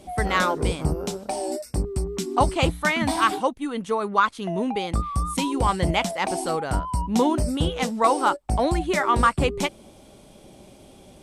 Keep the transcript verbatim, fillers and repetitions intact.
for now, Ben. Okay, friends, I hope you enjoy watching Moonbin. See you on the next episode of Moon, Me, and Roha, only here on my K-Pet.